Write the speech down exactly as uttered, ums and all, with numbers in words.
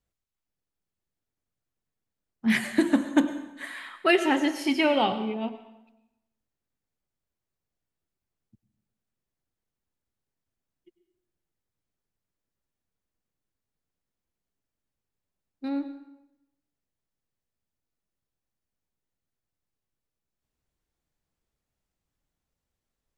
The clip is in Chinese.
为啥是七舅姥爷？嗯，